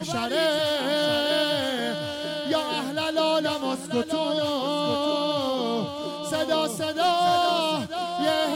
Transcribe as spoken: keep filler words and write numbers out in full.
شره یا اهل العالم اسکتو صدا صدا